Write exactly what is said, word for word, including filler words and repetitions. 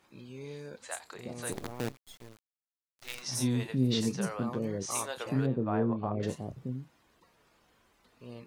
Yeah. Exactly. It's like these new innovations are around seem like a really viable option. And